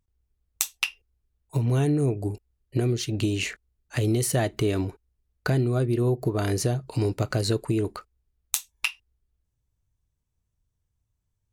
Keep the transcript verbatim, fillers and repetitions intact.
Omwana ogu n'omushigajo aine esaati emwe kandi niwe abaire ow'okubanza omu mpaka z'okwiruka.